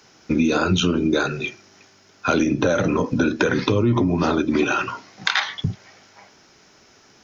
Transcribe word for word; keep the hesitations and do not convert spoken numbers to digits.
Via Angelo Inganni, all'interno del territorio comunale di Milano.